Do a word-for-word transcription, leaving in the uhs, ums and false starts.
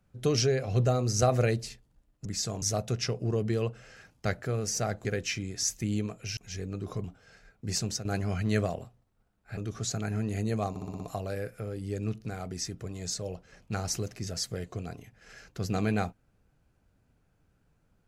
To, že ho dám zavrieť, by som za to, čo urobil, tak sa rečí s tým, že jednoducho by som sa na ňo hneval. Jednoducho sa na ňo nehnevám, ale je nutné, aby si poniesol následky za svoje konanie. To znamená,